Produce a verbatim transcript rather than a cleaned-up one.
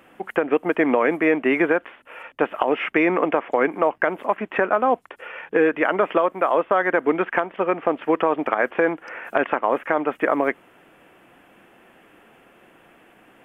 Dann wird mit dem neuen B N D-Gesetz das Ausspähen unter Freunden auch ganz offiziell erlaubt. Äh, die anderslautende Aussage der Bundeskanzlerin von zweitausenddreizehn, als herauskam, dass die Amerikaner